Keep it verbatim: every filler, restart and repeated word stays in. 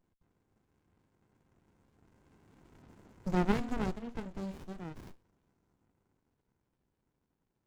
Давай говорить о той игре.